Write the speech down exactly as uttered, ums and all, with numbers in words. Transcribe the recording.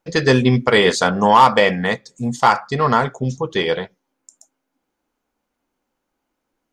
dell'impresa Noah Bennett infatti non ha alcun potere.